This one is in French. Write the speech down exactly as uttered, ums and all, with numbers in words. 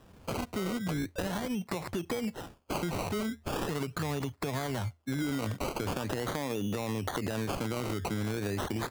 Le R N porte-t-elle ce feu sur le plan électoral? Oui, non. C'est intéressant, dans notre dernier sondage, que meneuse avec